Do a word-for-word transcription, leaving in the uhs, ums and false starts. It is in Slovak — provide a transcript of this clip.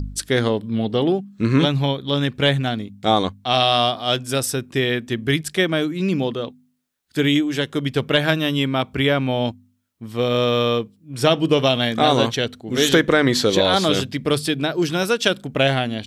modelu, mm-hmm. len, ho, len je prehnaný. Áno. A, a zase tie, tie britské majú iný model, ktorý už akoby to preháňanie má priamo v zabudované áno. na začiatku. Už vieš, v tej premise vlastne. Áno, že ty proste na, už na začiatku preháňaš.